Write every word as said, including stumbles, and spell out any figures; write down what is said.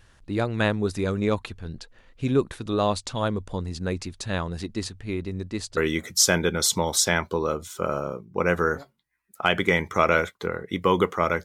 The young man was the only occupant. He looked for the last time upon his native town as it disappeared in the distance. Or you could send in a small sample of uh, whatever Ibogaine product or Iboga product